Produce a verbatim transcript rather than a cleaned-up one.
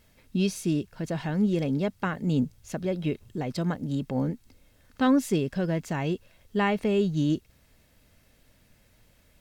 於是佢就響二零一八年十一月嚟咗墨爾本。當時佢嘅仔拉斐爾